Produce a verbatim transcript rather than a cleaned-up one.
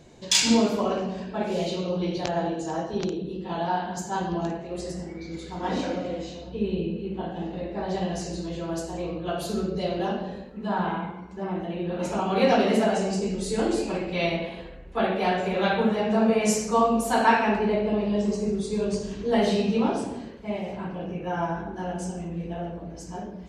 molt fort perquè hi hagi un oblit generalitzat i que ara estan molt actius i estan més que mai. I per tant crec que les generacions més joves tenim l'absolut deure de mantenir aquesta memòria també des de les institucions, perquè el que recordem també és com s'ataquen directament les institucions legítimes a partir de l'ensenyament militar del cop d'estat.